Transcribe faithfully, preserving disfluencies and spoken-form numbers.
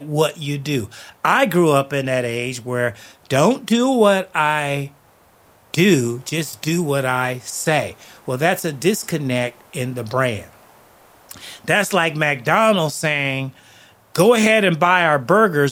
what you do. I grew up in that age where don't do what I do, just do what I say. Well, that's a disconnect in the brand. That's like McDonald's saying, go ahead and buy our burgers,